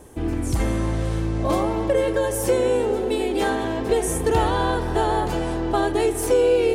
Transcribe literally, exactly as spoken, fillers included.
Он пригласил меня без страха подойти.